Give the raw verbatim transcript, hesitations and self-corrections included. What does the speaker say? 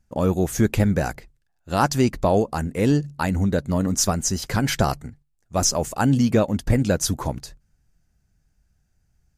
Euro für Kemberg. Radwegbau an L hundertneunundzwanzig kann starten. Was auf Anlieger und Pendler zukommt.